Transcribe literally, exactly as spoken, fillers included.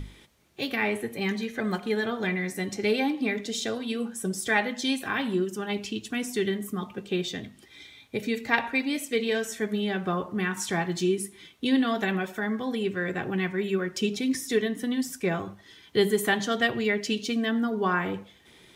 Hey guys, it's Angie from Lucky Little Learners, and today I'm here to show you some strategies I use when I teach my students multiplication. If you've caught previous videos from me about math strategies, you know that I'm a firm believer that whenever you are teaching students a new skill, it is essential that we are teaching them the why